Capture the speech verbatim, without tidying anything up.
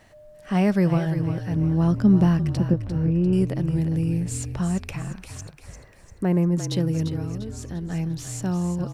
Hi everyone, Hi everyone, and welcome back to the Breathe and Release podcast. My name is Jillian Rose, and I am so